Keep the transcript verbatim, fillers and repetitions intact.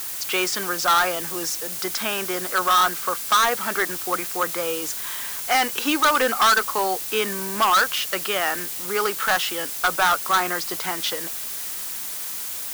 Jason Rezaian, who is detained in Iran for five hundred forty-four days. And he wrote an article in March, again, really prescient, about Griner's detention.